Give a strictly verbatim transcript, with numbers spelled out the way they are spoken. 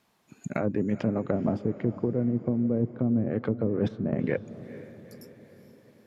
އަދި މިތަނުގައި މަސައްކަތް ކުރަނީ ކޮން ބައެއް ކަމެއް އެކަކަށްވެސް ނޭނގެ